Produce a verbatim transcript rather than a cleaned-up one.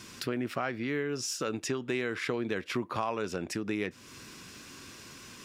twenty-five years until they are showing their true colors, until they